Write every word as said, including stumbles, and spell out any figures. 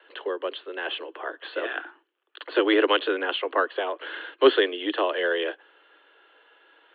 tour a bunch of the national parks. So, yeah. so we hit a bunch of the national parks out, mostly in the Utah area.